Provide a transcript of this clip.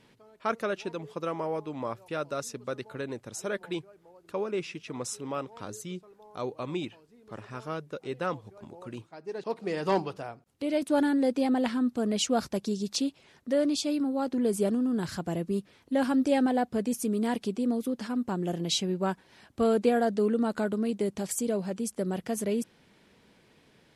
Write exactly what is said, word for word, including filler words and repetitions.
هر کله چې د مخدره موادو مافیا داسې بدې کړنې ترسره کړي، کولی شي چې مسلمان قاضي او امیر پر هغه د اعدام حکم وکړي. ډېری ځوانان له دې امله هم په نشو اخته کېږي چې د نشهیي موادو له زیانونو نه خبره وي. له همدې امله په دې سیمینار کې دې موضوع ته هم پاملرنه شوې وه. په دې اړه د علومو اکاډمۍ د تفسیر او حدیث د مرکز رئیس